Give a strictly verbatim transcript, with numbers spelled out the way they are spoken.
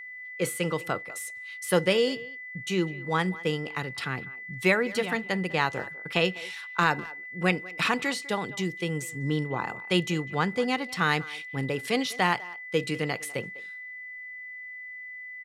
is single focus. So they do one thing at a time, very different than the gatherer, okay? Um, when hunters don't do things meanwhile, they do one thing at a time. When they finish that, they do the next thing.